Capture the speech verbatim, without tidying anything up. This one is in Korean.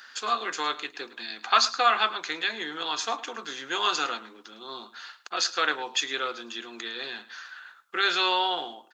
수학을 좋아했기 때문에 파스칼 하면 굉장히 유명한, 수학적으로도 유명한 사람이거든. 파스칼의 법칙이라든지 이런 게. 그래서